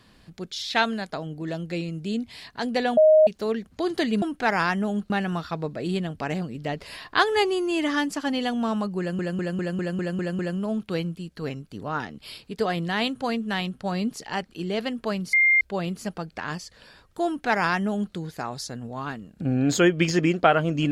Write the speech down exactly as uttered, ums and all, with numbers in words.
Putsyam na taong gulang, gayon din ang dalawang ito, punto limang para noong man ang mga kababaihan ng parehong edad ang naninirahan sa kanilang mga magulang gulang gulang gulang gulang gulang gulang gulang noong twenty twenty-one. Ito ay nine point nine points at eleven point six points na pagtaas kumpara noong two thousand one. Mm, so ibig sabihin parang hindi